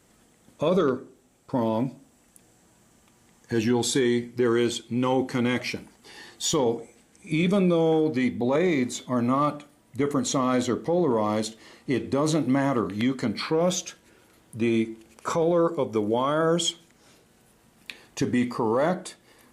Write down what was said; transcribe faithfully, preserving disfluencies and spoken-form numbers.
other prong, as you'll see, there is no connection. So even though the blades are not different size or polarized, it doesn't matter. You can trust the color of the wires to be correct.